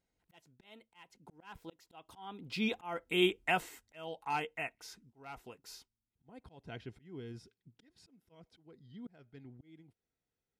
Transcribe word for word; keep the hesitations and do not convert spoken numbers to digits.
That's Ben at Graflix dot com, G R A F L I X, Graflix. My call to action for you is give some thought to what you have been waiting for.